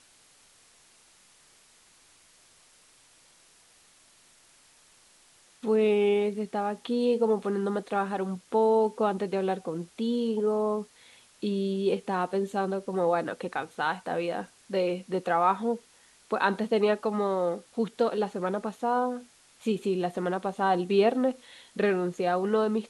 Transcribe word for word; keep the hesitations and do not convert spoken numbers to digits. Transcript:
Pues estaba aquí como poniéndome a trabajar un poco antes de hablar contigo y estaba pensando como, bueno, qué cansada esta vida de, de trabajo. Pues antes tenía como justo la semana pasada, sí, sí, la semana pasada, el viernes, renuncié a uno de mis